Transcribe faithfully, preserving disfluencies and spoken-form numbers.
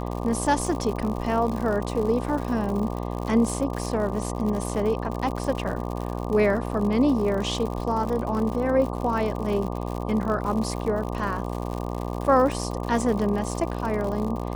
necessity compelled her to leave her home and seek service in the city of Exeter, where for many years she plodded on very quietly in her obscure path. First, as a domestic hireling,